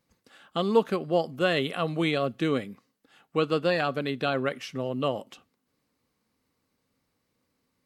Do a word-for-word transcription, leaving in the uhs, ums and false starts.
and look at what they and we are doing, whether they have any direction or not.